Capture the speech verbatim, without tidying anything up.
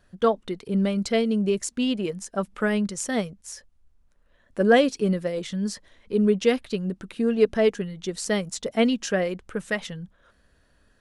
adopted in maintaining the expedience of praying to saints. The late innovations in rejecting the peculiar patronage of saints to any trade, profession,